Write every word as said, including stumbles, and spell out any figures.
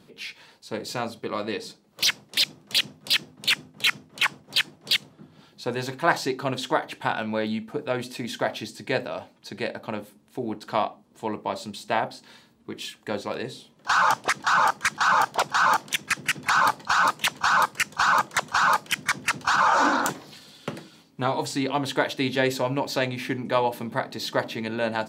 So it sounds a bit like this. So there's a classic kind of scratch pattern where you put those two scratches together to get a kind of forward cut followed by some stabs, which goes like this. Now obviously I'm a scratch D J, so I'm not saying you shouldn't go off and practice scratching and learn how